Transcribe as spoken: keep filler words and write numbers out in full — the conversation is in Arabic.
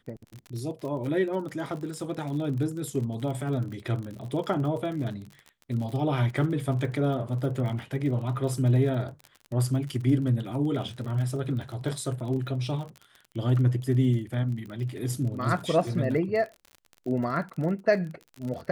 بالظبط. اه قليل اول ما تلاقي حد لسه فاتح اونلاين بيزنس والموضوع فعلا بيكمل. اتوقع ان هو فاهم يعني الموضوع لو هيكمل فانت كده، فانت بتبقى محتاج يبقى معاك راس ماليه، راس مال كبير من الاول عشان تبقى عامل حسابك انك هتخسر في اول كام شهر لغايه ما تبتدي فاهم يبقى ليك اسم والناس معاك بتشتري راس منك. ماليه ومعاك منتج مختلف